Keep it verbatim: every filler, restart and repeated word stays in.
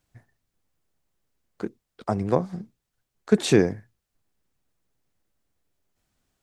그, 아닌가? 그치?